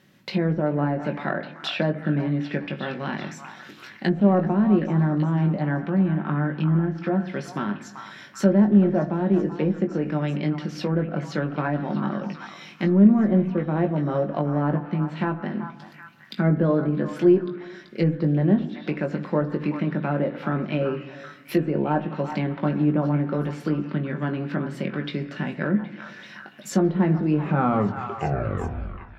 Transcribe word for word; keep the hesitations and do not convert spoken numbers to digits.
tears our lives apart, shreds the manuscript of our lives. And so our body and our mind and our brain are in a stress response. So that means our body is basically going into sort of a survival mode. And when we're in survival mode, a lot of things happen. Our ability to sleep is diminished because, of course, if you think about it from a physiological standpoint, you don't want to go to sleep when you're running from a saber-toothed tiger. Sometimes we have...